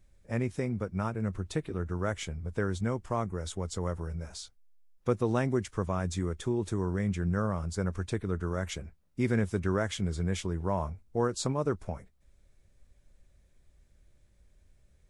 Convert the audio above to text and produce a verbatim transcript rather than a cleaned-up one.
anything but not in a particular direction, but there is no progress whatsoever in this. But the language provides you a tool to arrange your neurons in a particular direction, even if the direction is initially wrong, or at some other point.